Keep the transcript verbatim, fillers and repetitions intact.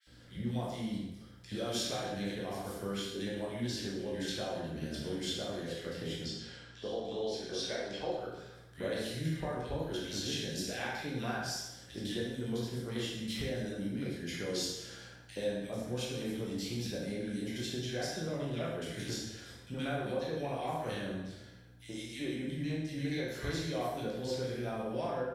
You want the, the other side to make an offer first. They want you to say what your salary demands, what your salary expectations. The whole goal is to go back to poker. Right? A huge part of poker's position is to acting last, to get the most information you can, and then you make your choice. And unfortunately, for the teams that may be interested, you ask them about any leverage, because no matter what they want to offer him, you, you, you, make, you make a crazy offer that blows everything out of the water.